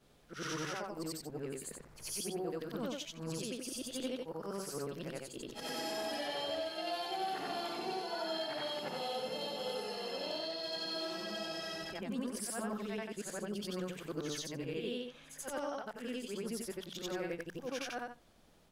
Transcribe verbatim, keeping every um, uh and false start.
Жужжал гусь пуговицы. Сегодня в ночь музей посетили около сотни гостей. Отныне самоуправляющий исполнительной художественной галереи стала открыть выставку «Человек и кошка»